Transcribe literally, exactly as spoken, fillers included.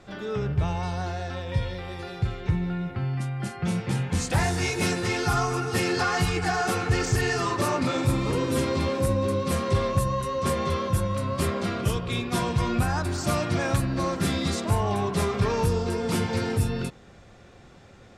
Goodbye. Standing in the lonely light of the silver moon, looking over maps of memories for the road.